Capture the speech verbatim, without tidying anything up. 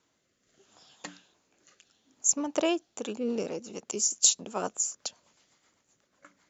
смотреть триллеры две тысячи двадцать